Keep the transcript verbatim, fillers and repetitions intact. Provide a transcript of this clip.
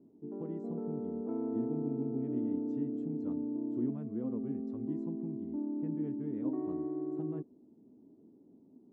허리 선풍기 일공공공 엠에이에이치 충전 조용한 웨어러블 전기 선풍기 핸드헬드 에어컨 삼만